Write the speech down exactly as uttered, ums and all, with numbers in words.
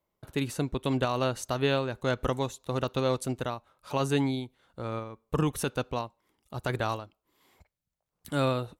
kterých jsem potom dále stavěl, jako je provoz toho datového centra, chlazení, produkce tepla a tak dále.